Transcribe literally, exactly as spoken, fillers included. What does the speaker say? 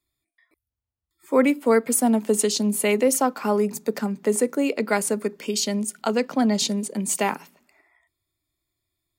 forty-four percent of physicians say they saw colleagues become physically aggressive with patients, other clinicians, and staff.